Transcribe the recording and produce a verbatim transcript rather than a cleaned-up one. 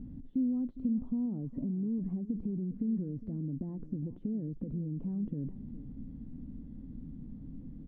She watched him pause and move hesitating fingers down the backs of the chairs that he encountered.